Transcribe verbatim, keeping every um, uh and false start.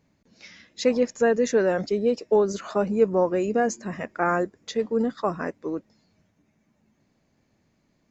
شگفت‌زده شدم که یک عذرخواهی واقعی و از ته قلب چگونه خواهد بود.